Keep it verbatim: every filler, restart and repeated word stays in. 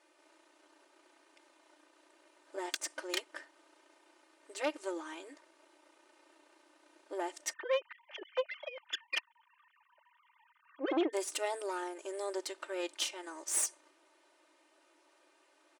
left click, drag the line, left click to fix it. We need the strand line in order to create channels.